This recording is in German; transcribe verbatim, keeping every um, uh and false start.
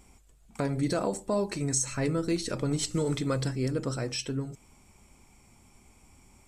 Beim Wiederaufbau ging es Heimerich aber nicht nur um die materielle Bereitstellung.